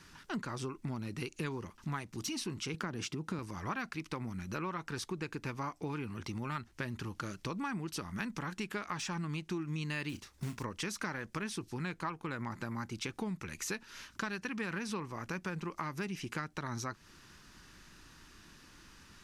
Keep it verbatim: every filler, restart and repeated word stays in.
în cazul monedei euro. Mai puțini sunt cei care știu că valoarea criptomonedelor a crescut de câteva ori în ultimul an, pentru că tot mai mulți oameni practică așa numitul minerit, un proces care presupune calcule matematice complexe care trebuie rezolvate pentru a verifica tranzacții.